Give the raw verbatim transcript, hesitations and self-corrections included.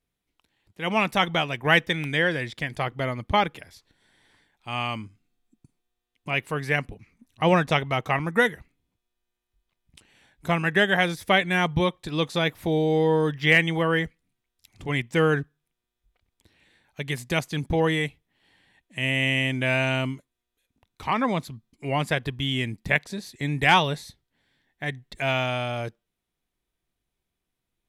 that I want to talk about like right then and there that I just can't talk about on the podcast. Um, like for example, I want to talk about Conor McGregor. Conor McGregor has his fight now booked. It looks like for January twenty-third against Dustin Poirier, and um, Conor wants wants that to be in Texas, in Dallas, at uh,